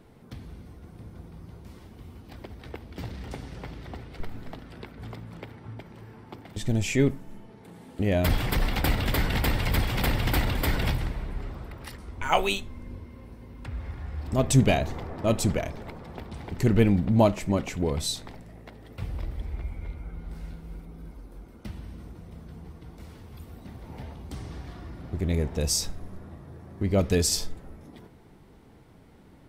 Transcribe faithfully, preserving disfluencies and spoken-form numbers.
He's gonna shoot. Yeah. Owie! Not too bad. Not too bad. It could have been much, much worse. We're gonna get this. We got this.